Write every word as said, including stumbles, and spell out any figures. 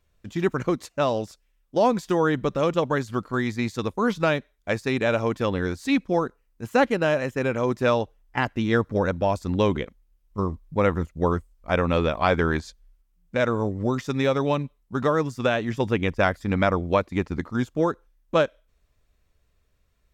to two different hotels. Long story, but the hotel prices were crazy. So the first night, I stayed at a hotel near the seaport. The second night, I stayed at a hotel at the airport at Boston Logan. For whatever it's worth, I don't know that either is better or worse than the other one. Regardless of that, you're still taking a taxi no matter what to get to the cruise port. But